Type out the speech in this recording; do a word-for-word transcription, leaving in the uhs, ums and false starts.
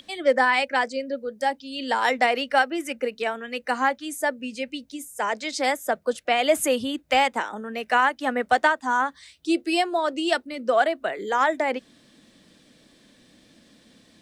विधायक राजेंद्र गुड्डा की लाल डायरी का भी जिक्र किया। उन्होंने कहा कि सब बीजेपी की साजिश है, सब कुछ पहले से ही तय था। उन्होंने कहा कि हमें पता था कि पीएम मोदी अपने दौरे पर लाल डायरी